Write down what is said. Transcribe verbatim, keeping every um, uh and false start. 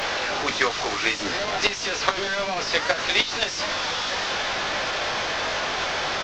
путевку в жизнь. Здесь я сформировался как личность.